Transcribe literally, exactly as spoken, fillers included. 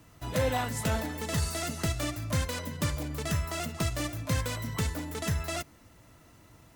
Esperanza.